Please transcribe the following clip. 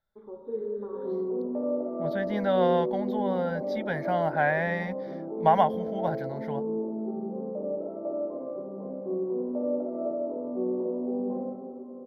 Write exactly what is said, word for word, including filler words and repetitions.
我最近的工作基本上还马马虎虎吧，只能说。